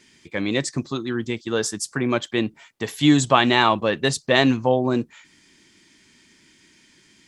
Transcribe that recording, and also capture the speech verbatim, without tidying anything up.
I mean, it's completely ridiculous. It's pretty much been diffused by now, but this Ben Volin